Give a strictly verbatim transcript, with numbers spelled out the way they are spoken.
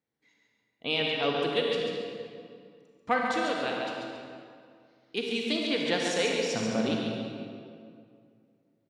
And help the good team. Part two of that. If you think you've just saved somebody,